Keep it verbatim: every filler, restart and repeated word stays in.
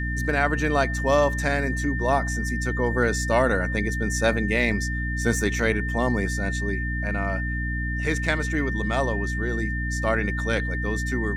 He's been averaging like twelve, ten, and two blocks since he took over as starter. I think it's been seven games since they traded Plumlee, essentially. And uh, his chemistry with LaMelo was really starting to click. Like, those two were